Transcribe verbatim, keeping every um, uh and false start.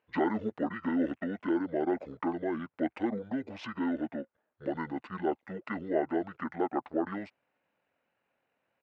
જ્યારે હું પડી ગયો હતો ત્યારે મારા ઘૂંટણમાં એક પથ્થર ઊંડો ઘૂસી ગયો હતો. મને નથી લાગતું કે હું આગામી કેટલાક અઠવાડિયાઓ